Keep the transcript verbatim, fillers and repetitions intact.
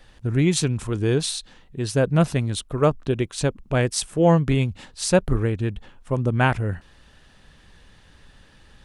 The reason for this is that nothing is corrupted except by its form being separated from the matter.